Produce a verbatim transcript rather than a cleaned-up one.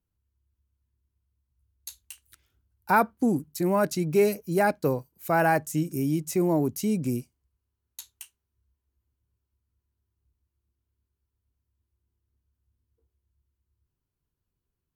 Ápù tí wọ́n ti gé yàtọ̀ fara ti èyí tí wọn ò tíì gé.